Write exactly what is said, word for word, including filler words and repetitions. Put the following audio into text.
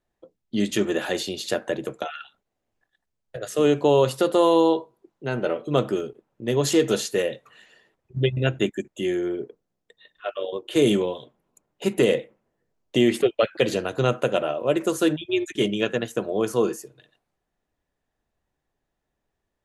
YouTube で配信しちゃったりとか、なんかそういうこう、人と、なんだろう、うまくネゴシエートして、有名になっていくっていう、あの、経緯を経てっていう人ばっかりじゃなくなったから、割とそういう人間付き合い苦手な人も多いそうですよね。